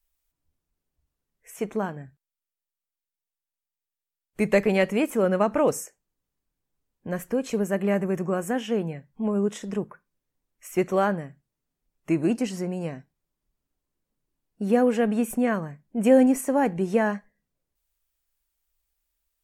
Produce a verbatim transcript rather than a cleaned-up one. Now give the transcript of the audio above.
Светлана. «Ты так и не ответила на вопрос!» Настойчиво заглядывает в глаза Женя, мой лучший друг. «Светлана, ты выйдешь за меня?» «Я уже объясняла. Дело не в свадьбе, я...»